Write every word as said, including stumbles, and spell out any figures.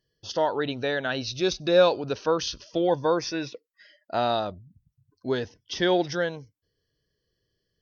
Start reading there. Now, he's just dealt with the first four verses uh, with children